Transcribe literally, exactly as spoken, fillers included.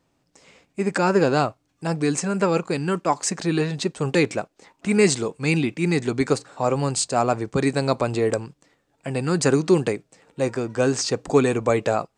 ఇది కాదు కదా, నాకు తెలిసినంత వరకు ఎన్నో టాక్సిక్ రిలేషన్షిప్స్ ఉంటాయి ఇట్లా టీనేజ్లో, మెయిన్లీ టీనేజ్లో, బికాస్ హార్మోన్స్ చాలా విపరీతంగా పనిచేయడం అండ్ ఎన్నో జరుగుతూ ఉంటాయి. లైక్ గర్ల్స్ చెప్పుకోలేరు బయట,